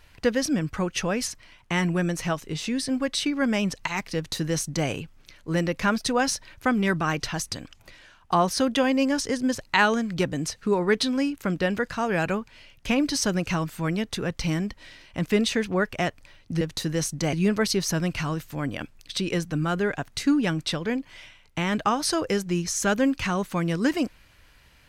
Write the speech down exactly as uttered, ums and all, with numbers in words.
activism in pro-choice and women's health issues, in which she remains active to this day. Linda comes to us from nearby Tustin. Also joining us is Miz Allen Gibbons, who originally from Denver, Colorado, came to Southern California to attend and finish her work at the, to this day, University of Southern California. She is the mother of two young children and also is the Southern California Living